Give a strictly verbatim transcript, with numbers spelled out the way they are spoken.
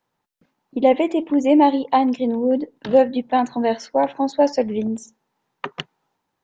Il avait épousé Marie-Anne Greenwood, veuve du peintre anversois François Solvyns.